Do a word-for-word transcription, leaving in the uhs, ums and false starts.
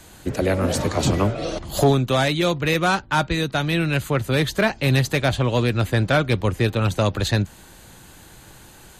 italiano en este caso, ¿no? Junto a ello, Breva ha pedido también un esfuerzo extra, en este caso el gobierno central, que por cierto no ha estado presente